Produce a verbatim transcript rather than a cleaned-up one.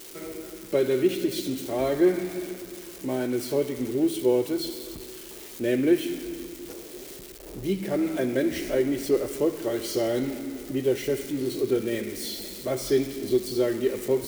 Bei der wichtigsten Frage meines heutigen Grußwortes, nämlich, wie kann ein Mensch eigentlich so erfolgreich sein wie der Chef dieses Unternehmens? Was sind sozusagen die Erfolgs